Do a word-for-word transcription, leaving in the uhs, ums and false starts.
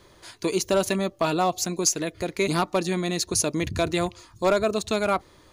तो इस तरह से मैं पहला ऑप्शन को सिलेक्ट करके यहाँ पर जो है मैंने इसको सबमिट कर दिया हो। और अगर दोस्तों अगर आप